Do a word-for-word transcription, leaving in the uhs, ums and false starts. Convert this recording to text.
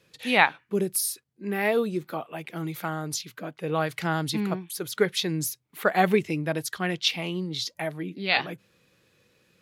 Yeah. But it's now you've got like OnlyFans, you've got the live cams, you've mm. got subscriptions for everything, that it's kind of changed every, yeah. like